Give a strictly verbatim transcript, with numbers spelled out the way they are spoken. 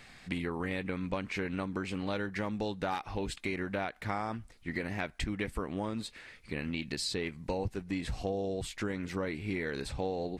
be a random bunch of numbers and letter jumble dot hostgator dot com. You're going to have two different ones. You're going to need to save both of these whole strings right here, this whole